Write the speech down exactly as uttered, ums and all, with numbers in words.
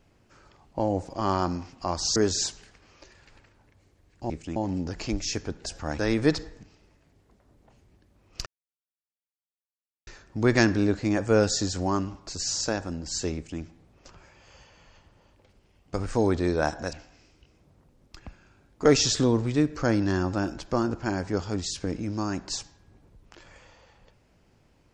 of um, our series on the kingship of David. We're going to be looking at verses one to seven this evening. But before we do that, then, gracious Lord, we do pray now that by the power of your Holy Spirit you might